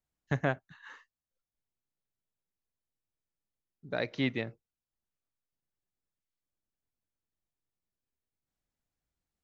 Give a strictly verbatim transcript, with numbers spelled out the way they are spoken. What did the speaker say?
ده اكيد يعني.